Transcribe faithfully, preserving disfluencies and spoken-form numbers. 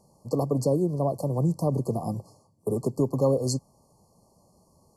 telah berjaya menyelamatkan wanita berkenaan. Menurut Ketua Pegawai Eksekutif